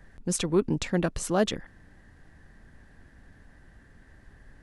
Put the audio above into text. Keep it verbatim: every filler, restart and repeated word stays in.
Mister Wooten turned up his ledger.